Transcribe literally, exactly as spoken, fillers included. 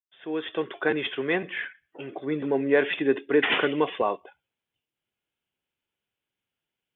Pessoas estão tocando instrumentos, incluindo uma mulher vestida de preto tocando uma flauta.